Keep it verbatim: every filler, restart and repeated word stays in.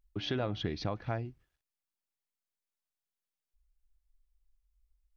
适量水烧开。